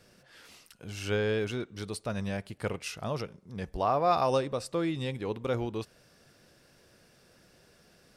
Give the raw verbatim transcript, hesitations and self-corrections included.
že, že, že dostane nejaký krč. Áno, že nepláva, ale iba stojí niekde od brehu. Dost...